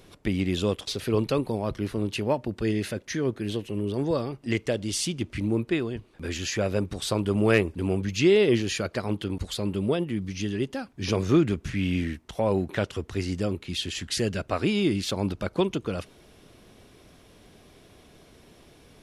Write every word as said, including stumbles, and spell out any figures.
payer les autres. Ça fait longtemps qu'on rate les fonds de tiroir pour payer les factures que les autres nous envoient. Hein. L'État décide et puis de moins payer, oui. Ben, je suis à vingt pour cent de moins de mon budget et je suis à quarante pour cent de moins du budget de l'État. J'en veux depuis trois ou quatre présidents qui se succèdent à Paris et ils ne se rendent pas compte que la